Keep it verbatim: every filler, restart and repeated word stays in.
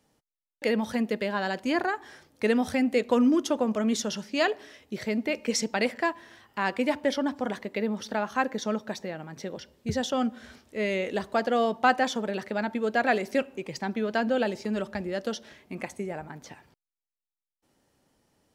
Queremos gente pegada a la tierra, queremos gente con mucho compromiso social y gente que se parezca a aquellas personas por las que queremos trabajar, que son los castellano-manchegos. Y esas son eh, las cuatro patas sobre las que van a pivotar la elección y que están pivotando la elección de los candidatos en Castilla-La Mancha.